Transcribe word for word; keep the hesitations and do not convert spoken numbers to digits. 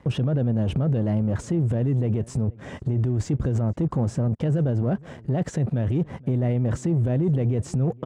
au schéma d'aménagement de la M R C Vallée de la Gatineau. Les dossiers présentés concernent Casabazois, Lac-Sainte-Marie et la M R C Vallée de la Gatineau